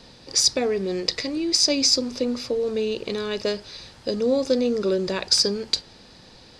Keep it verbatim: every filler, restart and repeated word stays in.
Experiment. Can you say something for me in either a Northern England accent